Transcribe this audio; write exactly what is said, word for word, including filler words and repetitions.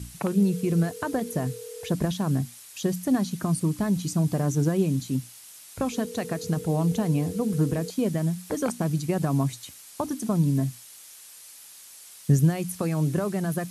Po linii firmy A B C. Przepraszamy. Wszyscy nasi konsultanci są teraz zajęci. Proszę czekać na połączenie lub wybrać jeden, by zostawić wiadomość. Oddzwonimy. Znajdź swoją drogę na zakupy.